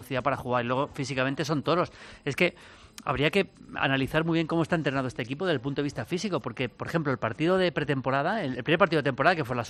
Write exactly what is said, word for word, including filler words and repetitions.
velocidad para jugar y luego físicamente son toros. Es que habría que analizar muy bien cómo está entrenado este equipo desde el punto de vista físico, porque, por ejemplo, el partido de pretemporada, el, el primer partido de temporada, que fue la